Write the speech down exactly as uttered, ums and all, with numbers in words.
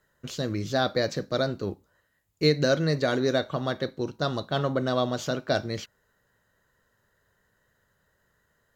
visa આપ્યા છે, પરંતુ એ દરને જાળવી રાખવા માટે પૂરતા મકાનો બનાવવામાં સરકારની